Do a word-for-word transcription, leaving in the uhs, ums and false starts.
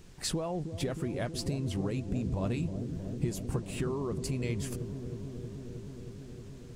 Maxwell, Jeffrey Epstein's rapey buddy, his procurer of teenage